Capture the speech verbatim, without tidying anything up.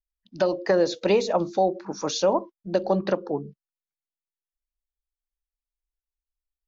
del que després en fou professor de contrapunt.